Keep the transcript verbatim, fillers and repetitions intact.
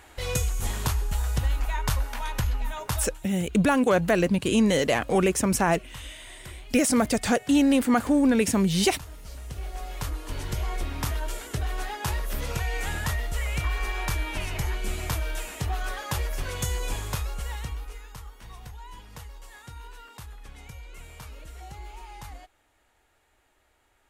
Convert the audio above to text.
Ibland går jag väldigt mycket in i det och liksom så här, det är som att jag tar in informationen liksom jätte.